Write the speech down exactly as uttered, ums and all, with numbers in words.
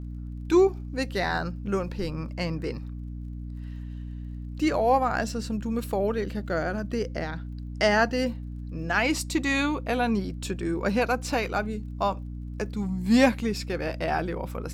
Du vil gerne låne penge af en ven. De overvejelser, som du med fordel kan gøre dig, det er, er det nice to do eller need to do? Og her der taler vi om, at du virkelig skal være ærlig over for dig.